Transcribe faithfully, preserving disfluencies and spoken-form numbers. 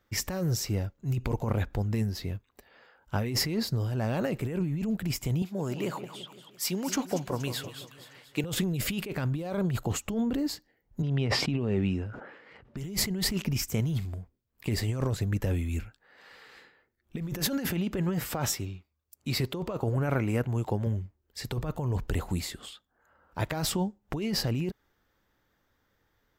distancia ni por correspondencia. A veces nos da la gana de querer vivir un cristianismo de lejos, sin muchos compromisos, que no signifique cambiar mis costumbres ni mi estilo de vida. Pero ese no es el cristianismo que el Señor nos invita a vivir. La invitación de Felipe no es fácil y se topa con una realidad muy común, se topa con los prejuicios. ¿Acaso puede salir